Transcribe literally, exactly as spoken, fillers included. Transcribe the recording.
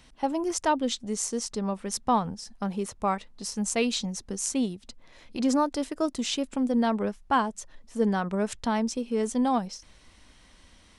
Having established this system of response, on his part, to sensations perceived, it is not difficult to shift from the number of pats to the number of times he hears a noise.